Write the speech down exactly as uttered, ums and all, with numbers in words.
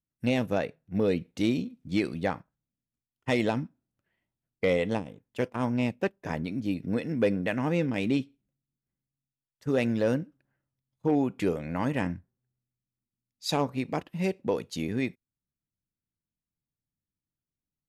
Nghe vậy, Mười Trí dịu giọng. Hay lắm. Kể lại cho tao nghe tất cả những gì Nguyễn Bình đã nói với mày đi. Thưa anh lớn, khu trưởng nói rằng sau khi bắt hết bộ chỉ huy